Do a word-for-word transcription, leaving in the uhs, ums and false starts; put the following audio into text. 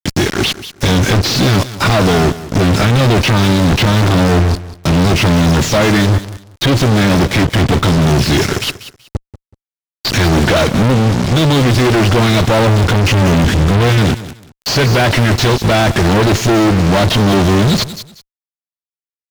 theaters. And it's, you know, how they're, they're, I know they're trying, they're trying hard, I know they're trying, they're fighting tooth and nail to keep people coming to the theaters. And we've got new, new movie theaters going up all over the country where you can go in and sit back in your tilt back and order food and watch a movie.